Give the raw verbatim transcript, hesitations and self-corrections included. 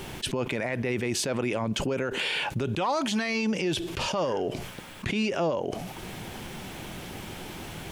Facebook and at Dave A seventy on Twitter. The dog's name is Poe. P O.